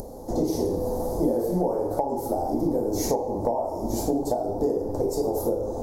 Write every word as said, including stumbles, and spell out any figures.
Addition, you know, if you wanted a cauliflower, you didn't go to the shop and buy it, you just walked out of the bin and picked it off the